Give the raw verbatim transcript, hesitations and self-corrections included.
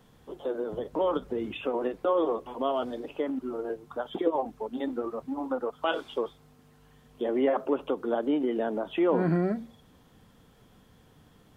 de recorte y sobre todo tomaban el ejemplo de educación poniendo los números falsos que había puesto Clarín y La Nación. Uh-huh.